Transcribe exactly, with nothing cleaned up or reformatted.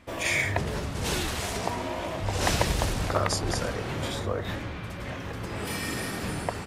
Constantly saying, just like